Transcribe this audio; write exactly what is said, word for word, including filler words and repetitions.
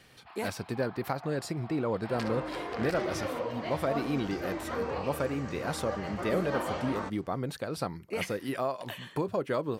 Ja. Altså det der, det er faktisk noget, jeg tænker en del over, det der med netop, altså hvorfor er det egentlig, at hvorfor er det egentlig, det er sådan? Det er jo netop fordi, at vi er jo bare mennesker alle sammen. Ja. Altså, i, og, både på jobbet